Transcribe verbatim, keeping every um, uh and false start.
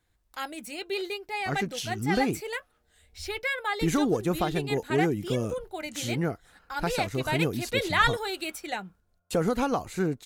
আমি যে বিল্ডিংটায় আমার দোকান চালাচ্ছিলাম সেটার মালিক যখন বিল্ডিংয়ের ভাড়া তিন গুণ করে দিলেন, আমি একেবারে ক্ষেপে লাল হয়ে গেছিলাম।